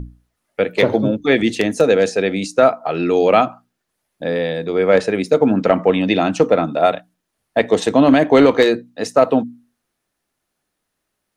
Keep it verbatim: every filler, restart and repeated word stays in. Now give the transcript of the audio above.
perché certo. comunque Vicenza deve essere vista, allora, eh, doveva essere vista come un trampolino di lancio per andare. Ecco, secondo me quello che è stato un